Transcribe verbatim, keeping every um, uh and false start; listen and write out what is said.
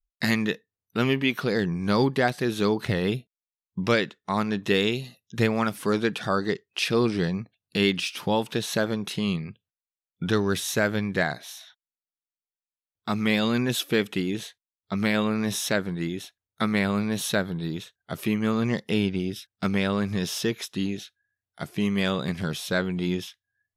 And let me be clear, no death is okay, but on the day, they want to further target children aged twelve to seventeen. There were seven deaths. A male in his fifties, a male in his seventies, a male in his seventies, a female in her eighties, a male in his sixties, a female in her seventies,